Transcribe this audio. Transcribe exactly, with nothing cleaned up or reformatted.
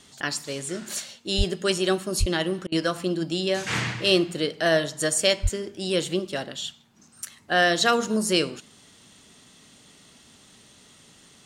às treze, e depois irão funcionar um período ao fim do dia entre as dezassete e as vinte horas. Já os museus